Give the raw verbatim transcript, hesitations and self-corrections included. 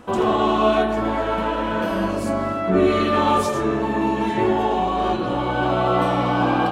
Darkness, lead us to